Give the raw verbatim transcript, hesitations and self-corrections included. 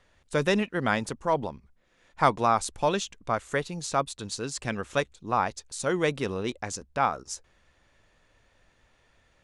So then it remains a problem. How glass polished by fretting substances can reflect light so regularly as it does.